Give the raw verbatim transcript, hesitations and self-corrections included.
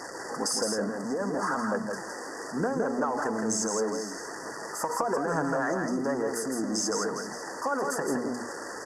والسلام. يا محمد ما يمنعك من الزواج؟ فقال لها ما عندي ما يكفيني للزواج. قالت فإن